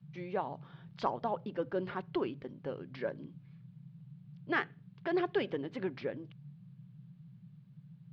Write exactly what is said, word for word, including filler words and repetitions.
需要找到一个跟他对等的人。那跟他对等的这个人